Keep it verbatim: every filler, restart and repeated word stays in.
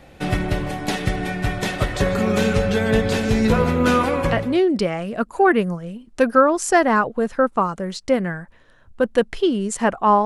At noonday, accordingly, the girl set out with her father's dinner, but the peas had all